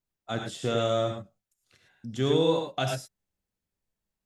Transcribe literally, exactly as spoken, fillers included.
अच्छा, जो अस